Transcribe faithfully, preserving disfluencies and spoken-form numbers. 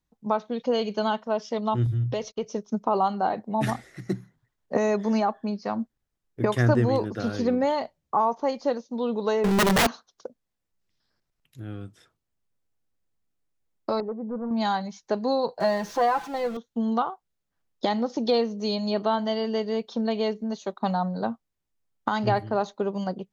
başka ülkelere giden Hı arkadaşlarımdan hı. beş geçirtin falan derdim ama e, bunu yapmayacağım. Yok, kendi Yoksa bu emeğine daha iyi olur. fikrimi altı ay içerisinde uygulayabilirim. Evet. Öyle bir durum yani işte. Bu e, seyahat mevzusunda yani nasıl gezdiğin ya da nereleri kimle gezdiğin de çok önemli. Hı Hangi hı. arkadaş grubunla